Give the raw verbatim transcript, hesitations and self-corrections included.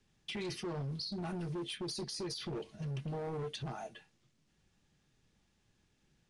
Three films, none of which were successful, and Moore retired.